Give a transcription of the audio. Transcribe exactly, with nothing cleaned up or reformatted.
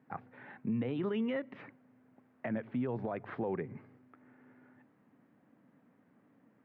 Nailing it, and it feels like floating.